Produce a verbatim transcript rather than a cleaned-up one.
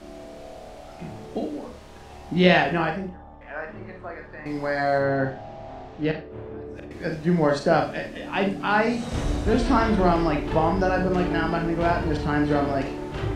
Four. Yeah, no, I think and I think it's like a thing where, yeah, let's do more stuff. I, I, there's times where I'm like bummed that I've been like, nah, I'm not gonna go out, and there's times where I'm like,